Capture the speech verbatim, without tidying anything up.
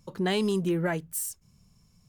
na im mean dey write.